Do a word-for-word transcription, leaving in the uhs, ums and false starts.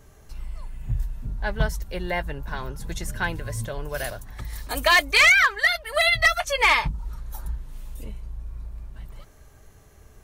I've lost eleven pounds, which is kind of a stone, whatever. And goddamn, look, where the double chin at?